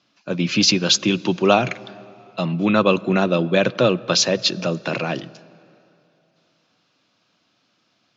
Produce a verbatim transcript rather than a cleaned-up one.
Edifici d'estil popular amb una balconada oberta al passeig del Terrall.